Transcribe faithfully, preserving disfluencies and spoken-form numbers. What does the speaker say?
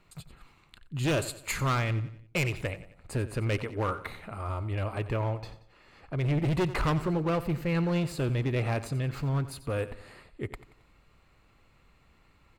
just trying anything to, to make it work. Um, you know, I don't, I mean, he, he did come from a wealthy family, so maybe they had some influence, but it,